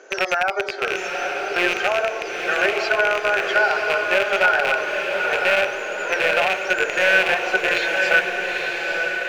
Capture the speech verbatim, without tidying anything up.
From Abbotsford, we have taught him to race around our track on Denman Island, and then it is off to the Darren Exhibition Circuit.